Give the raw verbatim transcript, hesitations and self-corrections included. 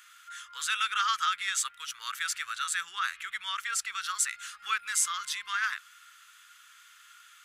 उसे लग रहा था कि ये सब कुछ मॉर्फियस की वजह से हुआ है, क्योंकि मॉर्फियस की वजह से वो इतने साल जी पाया है।